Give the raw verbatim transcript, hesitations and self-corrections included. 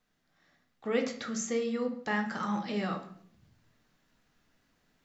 Great to see you back on air.